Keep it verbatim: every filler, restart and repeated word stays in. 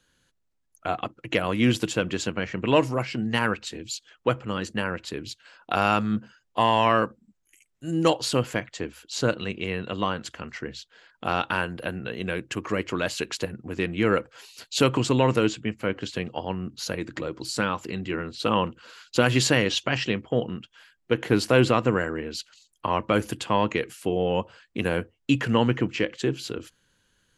uh, again, I'll use the term disinformation, but a lot of Russian narratives, weaponized narratives, um, are not so effective, certainly in alliance countries, uh, and and you know to a greater or lesser extent within Europe. So of course a lot of those have been focusing on, say, the global south, India, and so on. So as you say, especially important because those other areas are both the target for you know economic objectives of